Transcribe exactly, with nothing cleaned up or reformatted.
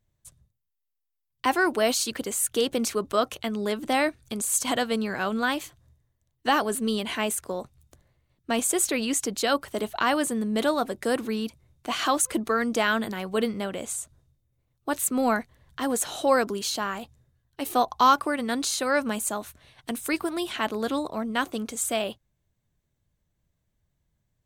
Ever wish you could escape into a book and live there instead of in your own life? That was me in high school. My sister used to joke that if I was in the middle of a good read, the house could burn down and I wouldn't notice. What's more, I was horribly shy. I felt awkward and unsure of myself, and frequently had little or nothing to say.